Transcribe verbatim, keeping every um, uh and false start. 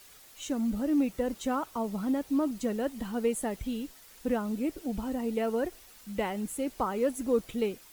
शंभर मीटरच्या आव्हानात्मक जलद धावेसाठी रांगेत उभा राहिल्यावर डॅनचे पायच गोठले.